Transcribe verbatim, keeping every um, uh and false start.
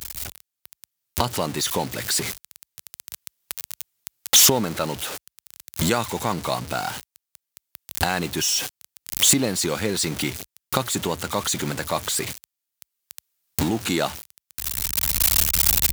Atlantis-kompleksi. Suomentanut Jaakko Kankaanpää. Äänitys Silensio Helsinki kaksituhattakaksikymmentäkaksi. Lukija